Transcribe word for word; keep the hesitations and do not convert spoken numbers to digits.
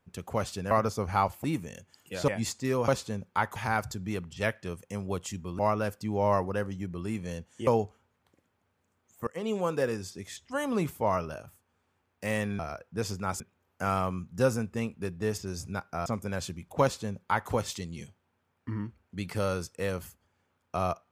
to question, regardless of how believe in. Yeah. So yeah. you still question. I have to be objective in what you believe, far left you are, whatever you believe in. Yeah. So for anyone that is extremely far left, and uh, this is not um, doesn't think that this is not uh, something that should be questioned, I question you, mm-hmm. because if uh,